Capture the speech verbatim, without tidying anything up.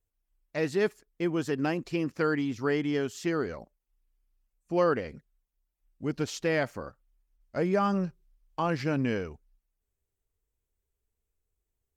as if it was a nineteen thirties radio serial, flirting with a staffer, a young ingenue.